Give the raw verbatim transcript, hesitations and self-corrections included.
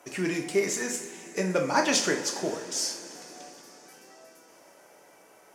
prosecuted cases in the magistrates' courts.